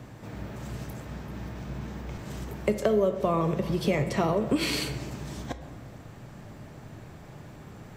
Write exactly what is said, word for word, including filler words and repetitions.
It's a lip balm, if you can't tell.